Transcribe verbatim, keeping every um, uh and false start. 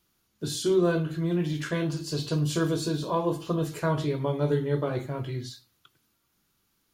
The Siouxland Community Transit System services all of Plymouth County among other nearby counties.